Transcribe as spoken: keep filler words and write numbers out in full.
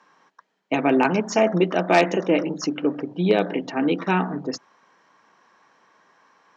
Er war lange Zeit Mitarbeiter der Encyclopædia Britannica und des